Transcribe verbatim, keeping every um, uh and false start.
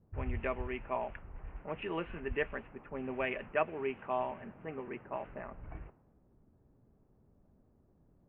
when you double recall. I want you to listen to the difference between the way a double recall and a single recall sounds.